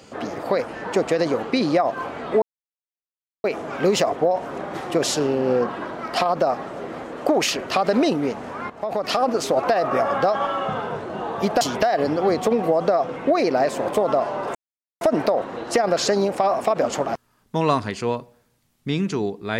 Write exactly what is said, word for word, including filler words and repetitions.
笔会，就觉得有必要为刘晓波，就是他的故事、他的命运，包括他的所代表的一代几代人为中国的未来所做的奋斗，这样的声音发发表出来。孟浪还说，民主来